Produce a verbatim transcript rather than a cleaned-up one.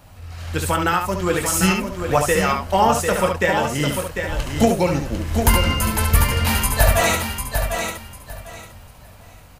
Dus vanavond wil ik zien wat hij aan ons te vertellen heeft. Kogeluku.